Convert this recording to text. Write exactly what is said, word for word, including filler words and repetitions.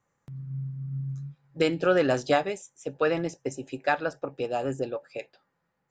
Dentro de las llaves se pueden especificar las propiedades del objeto.